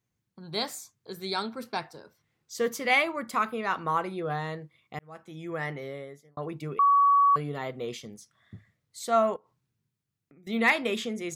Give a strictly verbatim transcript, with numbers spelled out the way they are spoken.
And this is The Young Perspective. So today we're talking about MATA U N and what the U N is and what we do in the United Nations. So the United Nations is